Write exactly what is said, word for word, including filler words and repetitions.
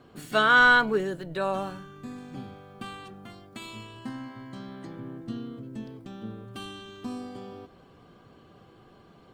fine with the dark.